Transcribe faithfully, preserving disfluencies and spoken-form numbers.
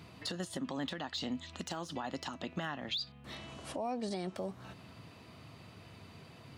with a simple introduction that tells why the topic matters. For example,